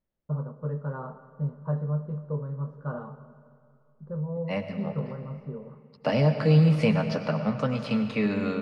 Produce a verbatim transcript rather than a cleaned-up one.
まだこれからね、始まっていくと思いますから、とてね、もでも、いいと思いますよ。大学院生になっちゃったら本当に研究